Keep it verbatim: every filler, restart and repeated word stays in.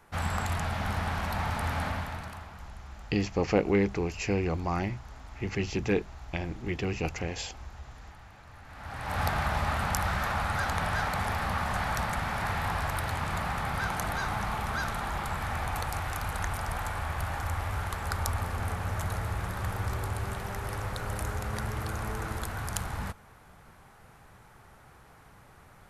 It's a perfect way to clear your mind, revisit and reduce your stress.